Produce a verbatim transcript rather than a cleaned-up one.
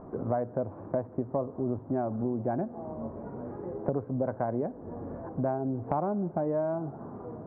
Writers Festival khususnya Blue Janet terus berkarya, dan saran saya